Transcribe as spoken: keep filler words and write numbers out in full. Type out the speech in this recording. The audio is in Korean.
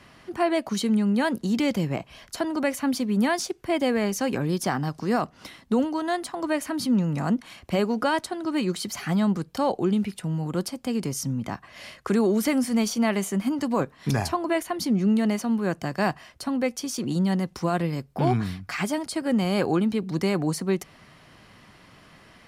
천팔백구십육 년 일 회 대회, 천구백삼십이 년 십 회 대회에서 열리지 않았고요. 농구는 천구백삼십육 년, 배구가 천구백육십사 년부터 올림픽 종목으로 채택이 됐습니다. 그리고 오생순의 신화를 쓴 핸드볼, 네. 천구백삼십육 년에 선보였다가 천구백칠십이 년에 부활을 했고 음. 가장 최근에 올림픽 무대의 모습을